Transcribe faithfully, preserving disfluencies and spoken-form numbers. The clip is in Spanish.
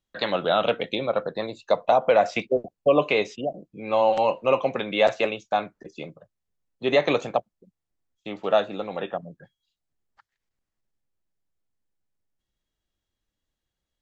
que me volvieran a repetir, me repetían y sí captaba, pero así que todo lo que decían no, no lo comprendía así al instante siempre. Yo diría que el ochenta por ciento, si fuera a decirlo numéricamente.